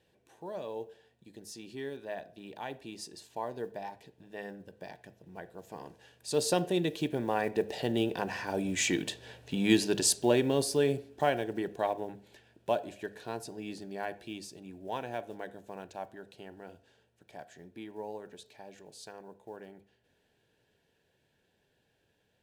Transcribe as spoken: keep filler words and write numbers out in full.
Pro, you can see here that the eyepiece is farther back than the back of the microphone. So something to keep in mind depending on how you shoot. If you use the display mostly, probably not going to be a problem. But if you're constantly using the eyepiece and you want to have the microphone on top of your camera for capturing B-roll or just casual sound recording,